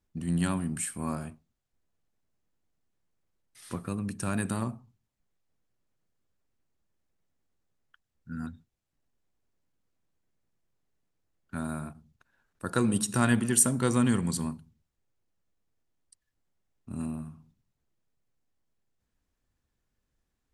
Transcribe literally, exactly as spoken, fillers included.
Dünya mıymış? Vay. Bakalım bir tane daha. Ha. Ha. Bakalım iki tane bilirsem kazanıyorum o zaman. Ha.